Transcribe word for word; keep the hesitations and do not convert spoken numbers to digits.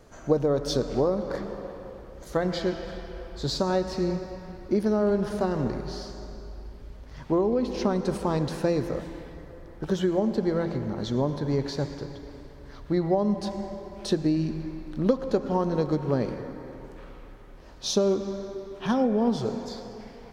Whether it's at work, friendship, society, even our own families. We're always trying to find favor because we want to be recognized, we want to be accepted. We want to be looked upon in a good way. So, how was it